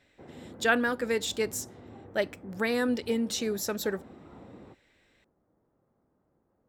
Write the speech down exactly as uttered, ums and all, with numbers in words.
John Malkovich gets, like, rammed into some sort of